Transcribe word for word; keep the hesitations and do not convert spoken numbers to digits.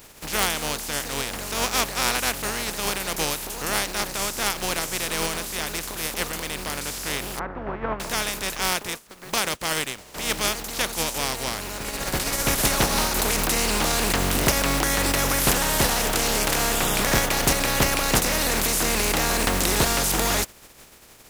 dry them out certain way. So we have all of that for reason we don't know about. Right after we talk about a video they want to see a display every minute on the screen. And two young talented artists bad up already. People, check out Wagwan.